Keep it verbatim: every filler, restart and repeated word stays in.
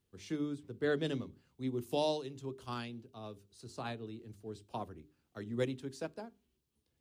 or shoes, the bare minimum, we would fall into a kind of societally enforced poverty. Are you ready to accept that?